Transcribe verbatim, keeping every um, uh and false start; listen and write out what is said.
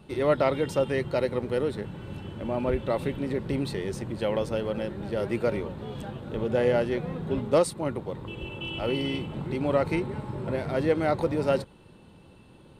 એવા ટાર્ગેટ સાથે એક કાર્યક્રમ કર્યો છે। એમાં અમારી ટ્રાફિકની જે ટીમ છે એસીપી ચાવડા સાહેબ અને બીજા અધિકારીઓ એ બધાએ આજે કુલ દસ પોઈન્ટ ઉપર આવી ટીમો રાખી અને આજે અમે આખો દિવસ આજ